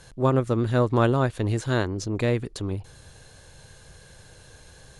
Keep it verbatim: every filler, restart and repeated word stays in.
One of them held my life in his hands and gave it to me.